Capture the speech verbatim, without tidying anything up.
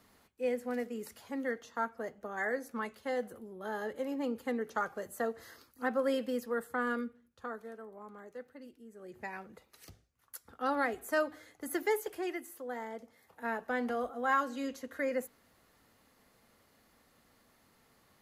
is one of these Kinder chocolate bars. My kids love anything Kinder chocolate. So I believe these were from Target or Walmart. They're pretty easily found. All right, so the Sophisticated Sled uh, bundle allows you to create a